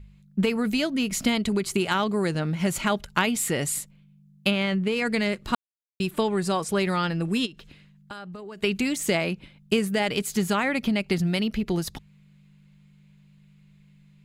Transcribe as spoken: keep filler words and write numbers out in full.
They revealed the extent to which the algorithm has helped ISIS, and they are going to publish the full results later on in the week. Uh, but what they do say is that its desire to connect as many people as possible